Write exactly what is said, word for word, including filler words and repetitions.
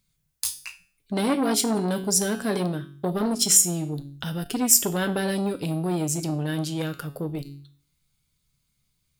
Naye lwaki mu nnaku za kalema oba mu kisiibo abakristo bambala nnyo engoye eziri mu langi ya kakobe?